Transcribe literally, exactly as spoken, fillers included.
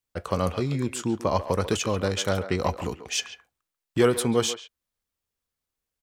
و کانال‌های یوتیوب و آپارات چهارده شرقی آپلود میشه. یادتون باشه